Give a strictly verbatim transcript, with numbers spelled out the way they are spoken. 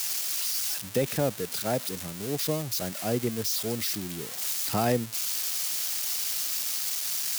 Decker betreibt in Hannover sein eigenes Tonstudio, Time